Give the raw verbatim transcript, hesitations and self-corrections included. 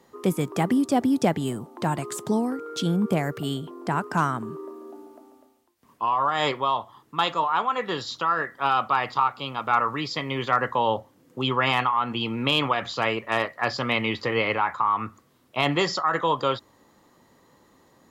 Visit w w w dot explore gene therapy dot com. All right. Well, Michael, I wanted to start uh, by talking about a recent news article we ran on the main website at s m a news today dot com. And this article goes